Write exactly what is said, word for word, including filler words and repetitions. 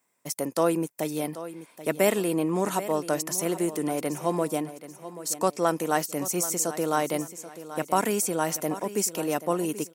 toimittajien ja Berliinin murhapoltoista selviytyneiden homojen, skotlantilaisten sissisotilaiden ja pariisilaisten opiskelijapoliitikkojen